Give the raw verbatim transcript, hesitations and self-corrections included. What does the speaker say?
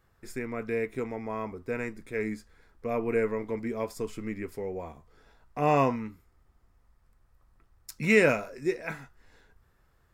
saying my dad killed my mom, but that ain't the case. Blah, whatever. I'm going to be off social media for a while. Um, yeah.